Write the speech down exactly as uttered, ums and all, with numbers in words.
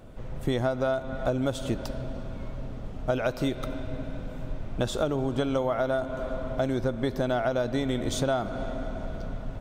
في هذا المسجد العتيق، نسأله جل وعلا أن يثبتنا على دين الإسلام